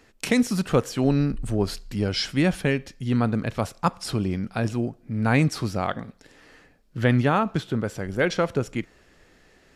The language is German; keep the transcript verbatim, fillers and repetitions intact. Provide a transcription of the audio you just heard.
Kennst du Situationen, wo es dir schwerfällt, jemandem etwas abzulehnen, also Nein zu sagen? Wenn ja, bist du in besser Gesellschaft. Das geht